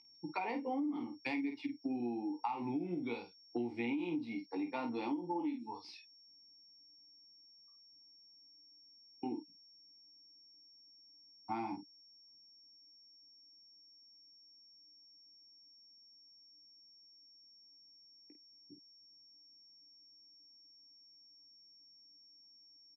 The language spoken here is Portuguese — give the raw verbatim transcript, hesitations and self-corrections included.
o cara é bom, mano. Pega, tipo, aluga ou vende, tá ligado? É um bom negócio. Pô. Ah.